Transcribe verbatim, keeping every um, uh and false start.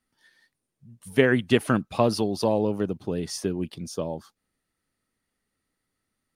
very different puzzles all over the place that we can solve.